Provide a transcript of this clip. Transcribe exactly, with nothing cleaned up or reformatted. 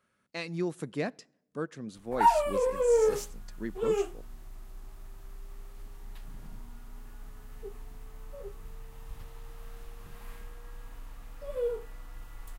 And you'll forget? Bertram's voice was insistent, reproachful.